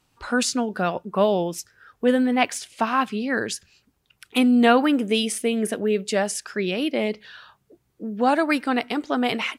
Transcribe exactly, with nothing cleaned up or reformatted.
personal go- goals within the next five years. And knowing these things that we've just created, what are we going to implement, and